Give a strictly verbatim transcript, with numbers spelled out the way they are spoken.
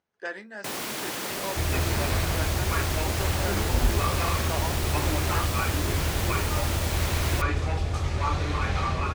در این نزدیکی چشمه آبی که